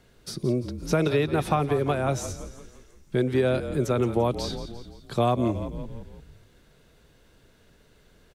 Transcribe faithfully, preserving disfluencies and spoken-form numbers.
Und sein Reden erfahren wir immer erst, wenn wir in seinem Wort graben.